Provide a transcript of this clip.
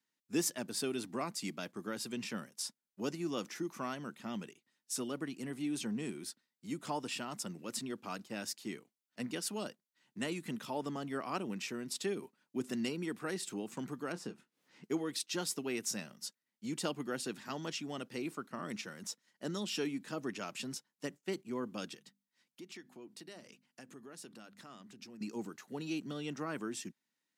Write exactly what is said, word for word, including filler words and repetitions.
This episode is brought to you by Progressive Insurance. Whether you love true crime or comedy, celebrity interviews or news, you call the shots on what's in your podcast queue. And guess what? Now you can call them on your auto insurance too with the Name Your Price tool from Progressive. It works just the way it sounds. You tell Progressive how much you want to pay for car insurance, and they'll show you coverage options that fit your budget. Get your quote today at Progressive dot com to join the over twenty-eight million drivers who...